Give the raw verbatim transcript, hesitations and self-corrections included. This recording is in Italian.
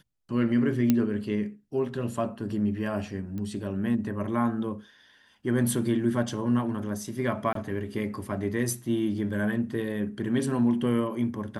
Poi il mio preferito perché oltre al fatto che mi piace musicalmente parlando, io penso che lui faccia una, una classifica a parte perché ecco, fa dei testi che veramente per me sono molto importanti.